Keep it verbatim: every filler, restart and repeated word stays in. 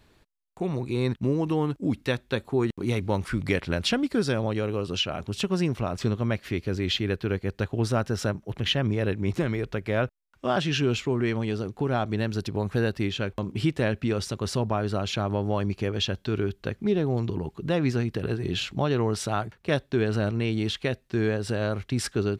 homogén módon úgy tettek, hogy jegybank független. Semmi köze a magyar gazdasághoz, csak az inflációnak a megfékezésére törekedtek, hozzáteszem, ott meg semmi eredményt nem értek el. A másik súlyos probléma, hogy az a korábbi Nemzeti Bank vezetések a hitelpiacnak a szabályozásával valami keveset törődtek. Mire gondolok? Devizahitelezés Magyarország kétezer-négy és kétezer-tíz között